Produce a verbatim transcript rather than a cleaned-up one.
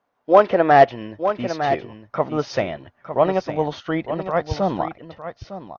One can imagine One can these imagine two, covered with sand, running up the little street in the bright sunlight.